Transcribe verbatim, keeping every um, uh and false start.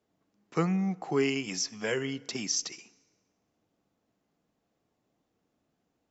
Png kueh is very tasty.